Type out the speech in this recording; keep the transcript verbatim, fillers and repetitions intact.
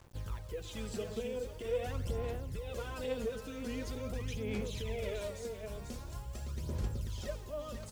I guess she's a player again. Divine and mysteries and what she shares.